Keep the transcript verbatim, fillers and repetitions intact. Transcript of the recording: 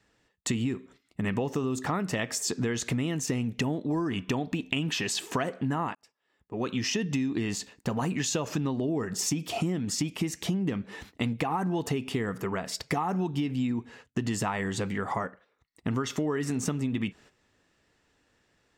to you. And in both of those contexts, there's commands saying, don't worry, don't be anxious, fret not. But what you should do is delight yourself in the Lord, seek Him, seek His kingdom, and God will take care of the rest. God will give you the desires of your heart. And verse four isn't something to be